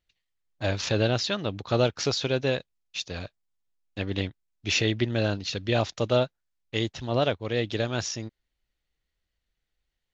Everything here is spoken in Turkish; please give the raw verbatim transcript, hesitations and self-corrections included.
E, federasyon da bu kadar kısa sürede işte ne bileyim bir şey bilmeden işte bir haftada eğitim alarak oraya giremezsin